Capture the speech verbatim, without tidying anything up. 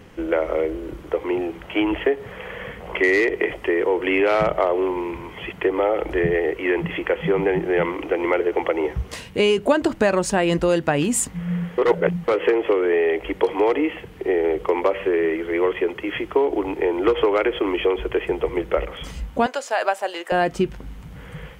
la, el dos mil quince, que este, obliga a un sistema de identificación de, de, de animales de compañía. Eh, ¿Cuántos perros hay en todo el país? Bueno, el censo de equipos Morris, eh, con base y rigor científico, un, en los hogares un millón setecientos mil perros. ¿Cuánto va a salir cada chip?